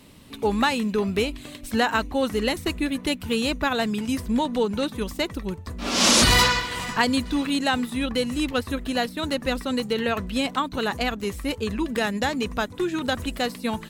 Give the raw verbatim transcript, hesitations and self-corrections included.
au Mai-Ndombe, cela à cause de l'insécurité créée par la milice Mobondo sur cette route. À Ituri, la mesure de libre circulation des personnes et de leurs biens entre la R D C et l'Ouganda n'est pas toujours d'application.